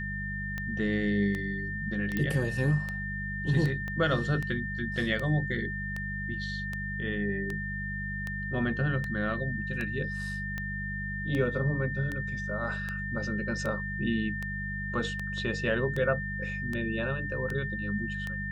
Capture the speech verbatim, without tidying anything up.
de, de ¿Y energía. qué deseo? Sí, sí. Bueno, o sea, te- te- tenía como que mis eh, momentos en los que me daba como mucha energía y otros momentos en los que estaba bastante cansado. Y pues si hacía algo que era eh, medianamente aburrido, tenía mucho sueño.